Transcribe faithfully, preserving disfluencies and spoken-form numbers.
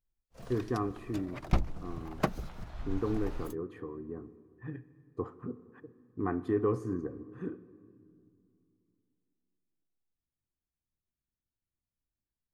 就像去嗯屏东的小琉球一样，都满街都是人。